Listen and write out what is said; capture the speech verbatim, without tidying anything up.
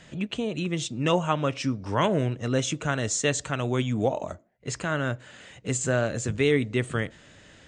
you can't even know how much you've grown unless you kind of assess kind of where you are. It's kind of, it's a, it's a very different